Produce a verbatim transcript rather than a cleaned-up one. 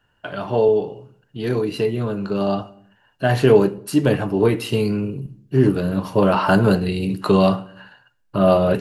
然后也有一些英文歌，但是我基本上不会听日文或者韩文的音歌。呃，